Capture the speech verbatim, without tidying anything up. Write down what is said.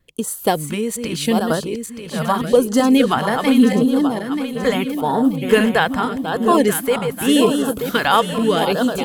اس سب وے station پر واپس جانے والا نہیں ہوں۔ پلیٹ فارم گندا تھا اور اس سے تیز خراب بو آ رہی تھی۔